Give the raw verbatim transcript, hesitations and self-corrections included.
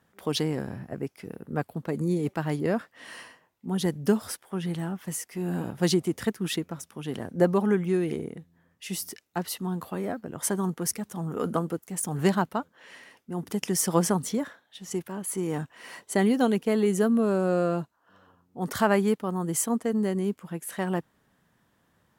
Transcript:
projet euh, avec euh, ma compagnie et par ailleurs. Moi, j'adore ce projet-là parce que euh, enfin, j'ai été très touchée par ce projet-là. D'abord, le lieu est juste absolument incroyable. Alors ça, dans le podcast, on le, dans le podcast, on le verra pas, mais on peut peut-être le se ressentir. Je sais pas. C'est euh, c'est un lieu dans lequel les hommes euh, ont travaillé pendant des centaines d'années pour extraire la